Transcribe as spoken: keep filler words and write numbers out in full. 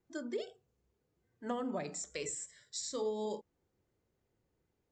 the, the non-white space. So